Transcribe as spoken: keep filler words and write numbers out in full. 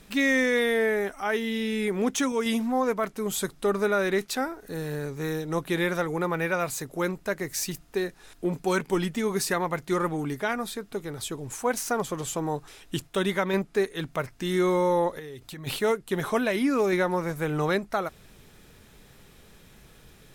Que hay mucho egoísmo de parte de un sector de la derecha, eh, de no querer de alguna manera darse cuenta que existe un poder político que se llama Partido Republicano, ¿cierto? Que nació con fuerza. Nosotros somos históricamente el partido eh, que mejor, que mejor le ha ido, digamos, desde el noventa a la